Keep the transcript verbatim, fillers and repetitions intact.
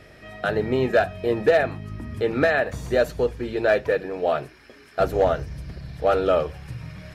And it means that in them, in man, they are supposed to be united in one, as one, one love.